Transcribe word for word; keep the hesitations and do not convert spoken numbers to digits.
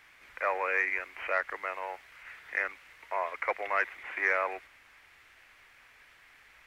L A and Sacramento, and uh, a couple nights in Seattle.